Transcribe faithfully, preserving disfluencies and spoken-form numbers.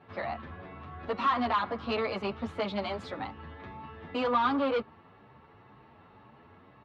accurate. The patented applicator is a precision instrument. The elongated